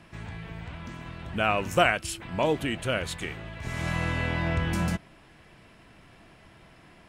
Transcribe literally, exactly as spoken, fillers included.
Now that's multitasking.